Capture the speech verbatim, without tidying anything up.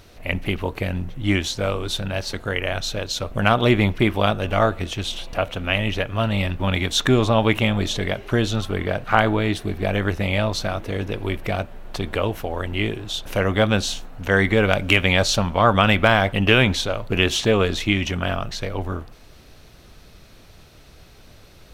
and people can use those, and that's a great asset. So we're not leaving people out in the dark. It's just tough to manage that money, and we want to give schools all we can. We've still got prisons, we've got highways, we've got everything else out there that we've got to go for and use. The federal government's very good about giving us some of our money back in doing so, but it still is huge amounts, say over